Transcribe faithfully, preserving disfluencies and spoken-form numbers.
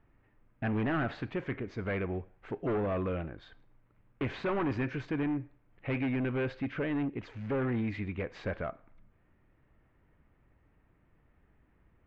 And we now have certificates available for all our learners. If someone is interested in Hager University training, it's very easy to get set up.